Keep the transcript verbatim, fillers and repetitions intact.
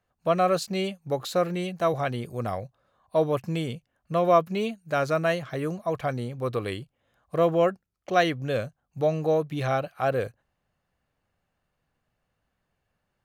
बनारसनि बक्सरनि दावहानि उनाव अवधनि नवाबनि दाजानाय हायुं आवथानि बदलै रबर्ट क्लाइभनो बंग', बिहार आरो